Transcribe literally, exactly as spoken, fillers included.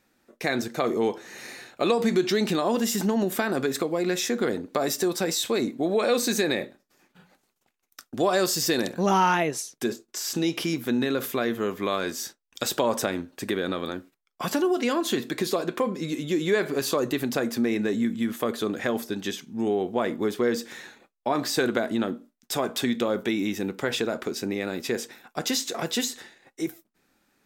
cans of Coke, or a lot of people are drinking like, oh, this is normal Fanta, but it's got way less sugar in, but it still tastes sweet. Well, what else is in it? What else is in it? Lies. The sneaky vanilla flavour of lies. Aspartame, to give it another name. I don't know what the answer is, because like the problem, you, you have a slightly different take to me in that you, you focus on health than just raw weight, whereas whereas I'm concerned about, you know, type two diabetes and the pressure that puts in the N H S. I just, I just, if